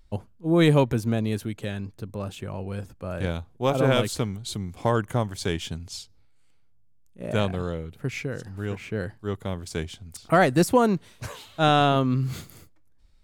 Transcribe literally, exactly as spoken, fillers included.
We hope as many as we can to bless you all with, but yeah, we'll have to have like, some some hard conversations yeah, down the road for sure. Some real, for sure, real conversations. All right, this one, um,